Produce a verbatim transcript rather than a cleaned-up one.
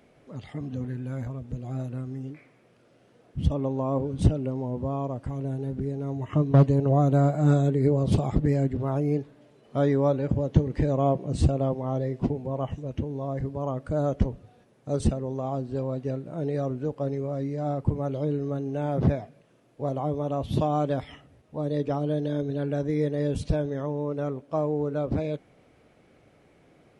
الحمد لله رب العالمين، صلى الله وسلم وبارك على نبينا محمد وعلى آله وصحبه أجمعين. أيها الإخوة الكرام، السلام عليكم ورحمة الله وبركاته. أسأل الله عز وجل أن يرزقني وإياكم العلم النافع والعمل الصالح، وأن يجعلنا من الذين يستمعون القول فيتبعون.